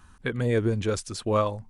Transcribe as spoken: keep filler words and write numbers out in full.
It may have been just as well.